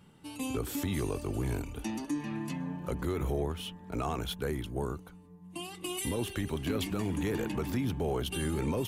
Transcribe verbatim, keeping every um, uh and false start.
the feel of the wind, a good horse, an honest day's work. Most people just don't get it, but these boys do, and most